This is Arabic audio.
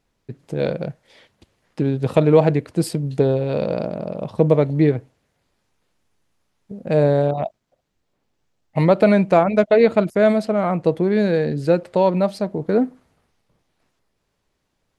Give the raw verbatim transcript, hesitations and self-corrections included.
بت... بتخلي الواحد يكتسب آه، خبرة كبيرة. آه، عامة انت عندك اي خلفية مثلا عن تطوير، ازاي تطور نفسك وكده؟